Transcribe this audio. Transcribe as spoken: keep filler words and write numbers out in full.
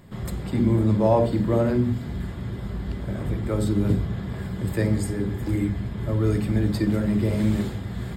keep moving the ball, keep running. And I think those are the, the things that we are really committed to during the game.